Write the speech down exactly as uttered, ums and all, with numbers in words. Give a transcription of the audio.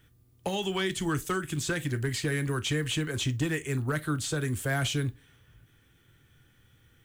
all the way to her third consecutive Big Sky Indoor Championship, and she did it in record-setting fashion.